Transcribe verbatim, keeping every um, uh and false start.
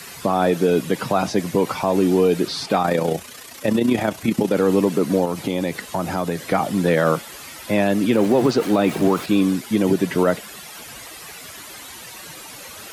by the, the classic book Hollywood style. And then you have people that are a little bit more organic on how they've gotten there. And, you know, what was it like working, you know, with the direct